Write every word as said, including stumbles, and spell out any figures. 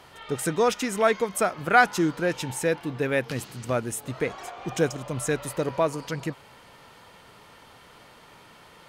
Dok se gošći iz Lajkovca vraćaju u trećem setu devetnaest dvadeset pet. U četvrtom setu Staropazovčanke